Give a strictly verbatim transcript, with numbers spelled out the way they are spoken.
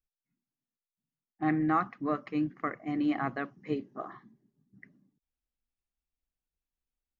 I'm not working for any other paper.